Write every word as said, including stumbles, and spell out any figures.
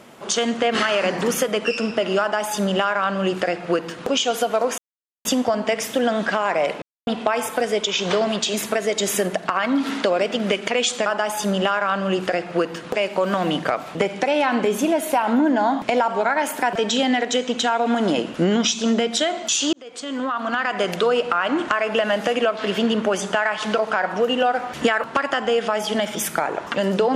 procente mai reduse decât în perioada similară anului trecut. Și o să vă rog să țin contextul în care două mii paisprezece și două mii cincisprezece sunt ani, teoretic, de creștere similară anului trecut, economică. De trei ani de zile se amână elaborarea strategiei energetice a României. Nu știm de ce și de ce nu amânarea de doi ani a reglementărilor privind impozitarea hidrocarburilor, iar partea de evaziune fiscală. În două